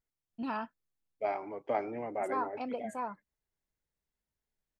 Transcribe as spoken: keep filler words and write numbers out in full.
Hả? Vào một tuần nhưng mà bà định Sao nói em chuyện định này. sao?